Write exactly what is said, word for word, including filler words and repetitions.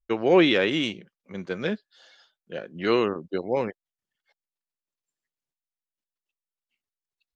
Yo voy ahí, ¿me entendés? Ya, yo yo voy.